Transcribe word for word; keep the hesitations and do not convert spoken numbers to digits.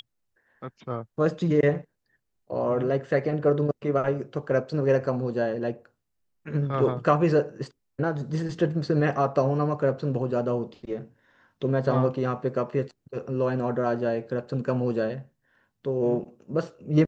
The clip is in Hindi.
अच्छा। फर्स्ट ये है। और हम्म। लाइक सेकंड कर दूंगा कि भाई तो करप्शन वगैरह कम हो जाए, लाइक हाँ जो हाँ काफी ज- ना जिस स्टेट से मैं आता हूँ ना, वहाँ करप्शन बहुत ज़्यादा होती है। तो मैं चाहूँगा हाँ। कि यहाँ पे काफ़ी अच्छा लॉ एंड ऑर्डर आ जाए, करप्शन कम हो जाए। तो हम्म। बस ये